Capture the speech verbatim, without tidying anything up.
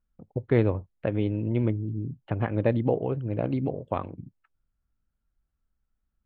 ok rồi, tại vì như mình chẳng hạn người ta đi bộ ấy, người ta đi bộ khoảng